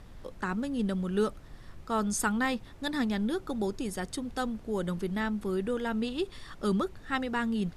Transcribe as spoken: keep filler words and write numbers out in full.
tám mươi nghìn đồng một lượng. Còn sáng nay, Ngân hàng Nhà nước công bố tỷ giá trung tâm của đồng Việt Nam với đô la Mỹ ở mức hai mươi ba nghìn